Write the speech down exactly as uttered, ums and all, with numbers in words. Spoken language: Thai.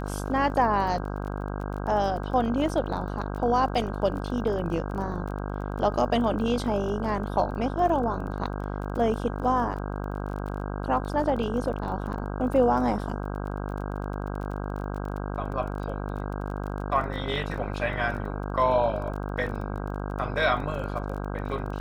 น่าจะเอ่อทนที่สุดแล้วค่ะเพราะว่าเป็นคนที่เดินเยอะมากแล้วก็เป็นคนที่ใช้งานของไม่ค่อยระวังค่ะเลยคิดว่า Crocs น่าจะดีที่สุดแล้วค่ะคุณฟิลว่าไงคะสำหรับผมตอนนี้ที่ผมใช้งานอยู่ก็เป็น Under Armour ครับผมเป็นรุ่น